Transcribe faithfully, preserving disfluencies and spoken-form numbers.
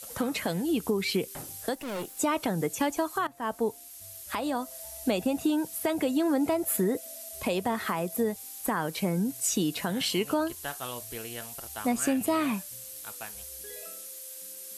同成语故事和给家长的悄悄话发布，还有每天听三个英文单词，陪伴孩子早晨起床时光。那现在